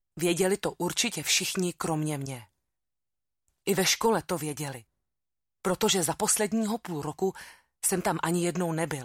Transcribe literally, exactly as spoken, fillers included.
Věděli to určitě všichni, kromě mě. I ve škole to věděli, protože za posledního půl roku jsem tam ani jednou nebyl.